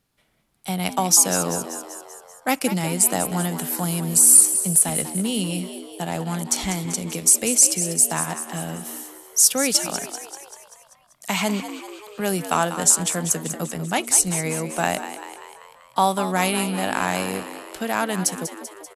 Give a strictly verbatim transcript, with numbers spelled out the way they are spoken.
And I also recognize that one of the flames inside of me that I want to tend and give space to is that of storyteller. I hadn't really thought of this in terms of an open mic scenario, but all the writing that I put out into the